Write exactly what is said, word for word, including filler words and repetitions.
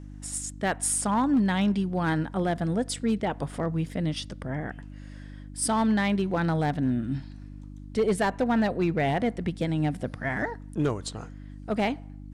That's Psalm ninety-one eleven. Let's read that before we finish the prayer. Psalm ninety-one eleven. Is that the one that we read at the beginning of the prayer? No, it's not. Okay.